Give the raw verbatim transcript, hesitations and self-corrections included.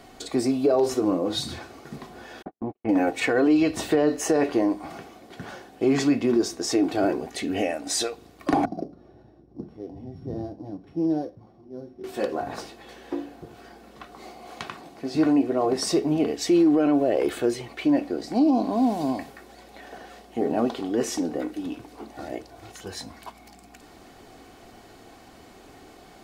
because he yells the most. Okay, now Charlie gets fed second. I usually do this at the same time with two hands, so. Okay, here's that. Now Peanut, you'll get fed last. Because you don't even always sit and eat it. See, you run away. Fuzzy Peanut goes, mm-hmm. Here, now we can listen to them eat. All right, let's listen.